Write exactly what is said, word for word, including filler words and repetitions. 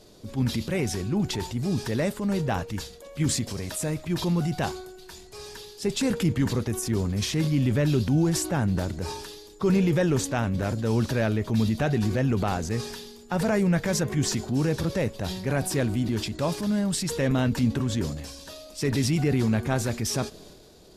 Punti prese, luce, tivù, telefono e dati. Più sicurezza e più comodità. Se cerchi più protezione, scegli il livello due standard. Con il livello standard, oltre alle comodità del livello base, avrai una casa più sicura e protetta grazie al videocitofono e un sistema anti-intrusione. Se desideri una casa che sa